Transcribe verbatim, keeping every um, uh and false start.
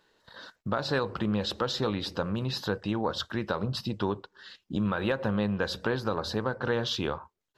Va ser el primer especialista administratiu adscrit a l'Institut immediatament després de la seva creació.